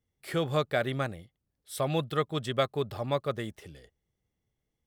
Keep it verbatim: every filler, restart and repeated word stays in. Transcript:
ବିକ୍ଷୋଭକାରୀମାନେ ସମୁଦ୍ରକୁ ଯିବାକୁ ଧମକ ଦେଇଥିଲେ ।